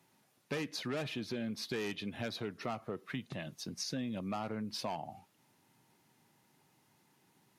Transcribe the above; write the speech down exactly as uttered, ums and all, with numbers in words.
Bates rushes on stage and has her drop her pretense and sing a modern song.